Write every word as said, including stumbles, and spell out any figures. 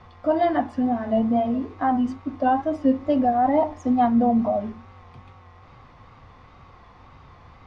Con la nazionale dei ha disputato sette gare segnando un gol.